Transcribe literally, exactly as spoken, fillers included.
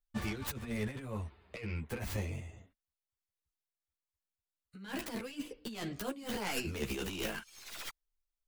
dieciocho de enero en trece. Marta Ruiz y Antonio Ray. Mediodía.